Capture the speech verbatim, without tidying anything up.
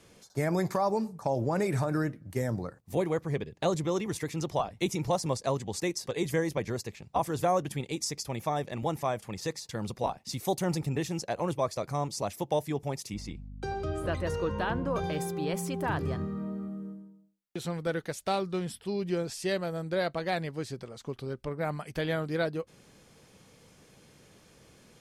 Gambling problem? Call one eight hundred gambler. Void where prohibited. Eligibility restrictions apply. eighteen plus in most eligible states, but age varies by jurisdiction. Offer is valid between eight six twenty-five and one five twenty-six. Terms apply. See full terms and conditions at ownersbox.com slash football fuel points TC. State ascoltando S B S Italian. Io sono Dario Castaldo in studio insieme ad Andrea Pagani e voi siete all'ascolto del programma italiano di radio